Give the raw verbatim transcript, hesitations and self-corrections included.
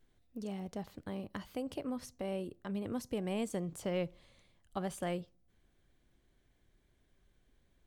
Yeah, definitely. I think it must be, I mean, it must be amazing to obviously